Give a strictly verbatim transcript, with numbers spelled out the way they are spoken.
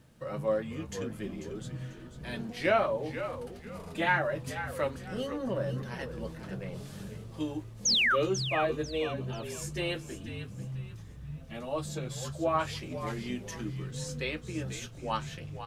of our YouTube videos, and Joe Garrett from England, I had to look at the name, who goes by the name of Stampy and also Squashy. They're YouTubers, Stampy and Squashy.